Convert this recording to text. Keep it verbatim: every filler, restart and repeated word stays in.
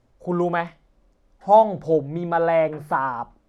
คุณรู้ไหมห้องผมมีแมลงสาบ